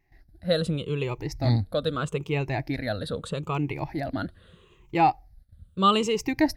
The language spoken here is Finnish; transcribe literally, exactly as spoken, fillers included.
Helsingin yliopiston mm. kotimaisten kielten ja kirjallisuuksien kandiohjelman. Ja mä olin siis tykästynyt